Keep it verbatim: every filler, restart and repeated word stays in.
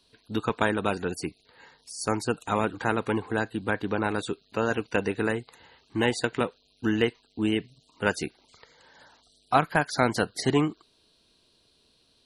दुःख पाइला बाजदर्शिक संसद आवाज उठाला पनि खुला की बाटी बनाला तदारुकता देखेलाई नै सक्ला उल्लेख उए रचिक अर्काक सांसद छिरिङ